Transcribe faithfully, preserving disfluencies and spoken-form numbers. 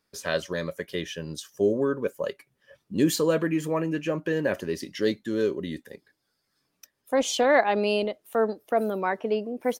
has ramifications forward with like new celebrities wanting to jump in after they see Drake do it? What do you think? For sure. I mean, from from the marketing perspective,